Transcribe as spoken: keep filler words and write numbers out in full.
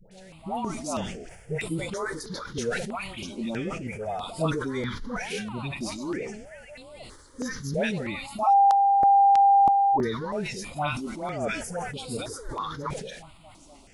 For example, if we try to touch red paint in a looking glass under the impression that it is real, this memory will arise as we go at the surface of the object.